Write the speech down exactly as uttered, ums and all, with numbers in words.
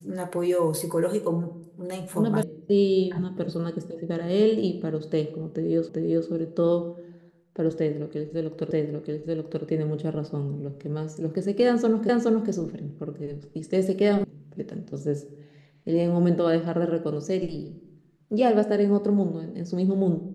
un apoyo psicológico, una Una información. persona, sí, una persona que esté así para él y para usted, como te digo, te digo sobre todo para ustedes, lo que dice el doctor, ustedes, lo que dice el doctor tiene mucha razón. Los que más, los que se quedan son los que quedan son los que sufren, porque si ustedes se quedan, entonces él en un momento va a dejar de reconocer y ya él va a estar en otro mundo, en, en su mismo mundo.